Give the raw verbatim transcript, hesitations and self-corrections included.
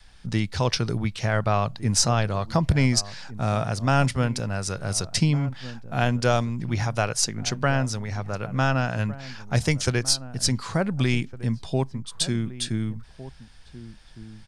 the culture that we care about inside our companies uh, as management and as a, as a team. And um, we have that at Signature Brands, and we have that at Manor. And I think that it's it's incredibly important to to